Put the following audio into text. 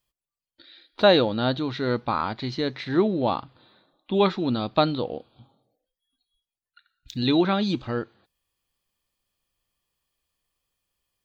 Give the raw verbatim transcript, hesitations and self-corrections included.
再有呢，就是把这些植物啊，多数呢搬走，留上一盆。